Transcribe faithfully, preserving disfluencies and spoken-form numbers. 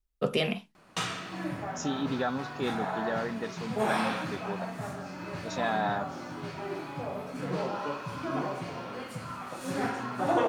lo tiene. Sí, y digamos que lo que ella va a vender son planes de boda. O sea,